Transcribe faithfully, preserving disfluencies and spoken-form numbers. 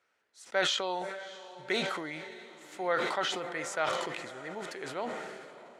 special bakery for Kosher Pesach cookies. When they moved to Israel,